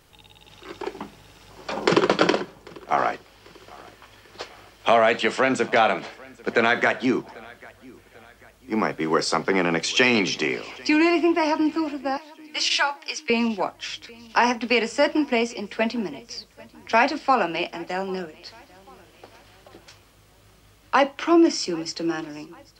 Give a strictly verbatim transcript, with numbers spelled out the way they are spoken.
All right. All right, your friends have got him. But then I've got you. You might be worth something in an exchange deal. Do you really think they haven't thought of that? This shop is being watched. I have to be at a certain place in twenty minutes. Try to follow me and they'll know it. I promise you, Mister Mannering,